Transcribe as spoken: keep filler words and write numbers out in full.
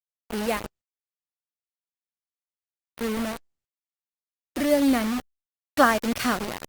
อยากรู้ไหมเรื่องนั้นกลายเป็นข่าวใหญ่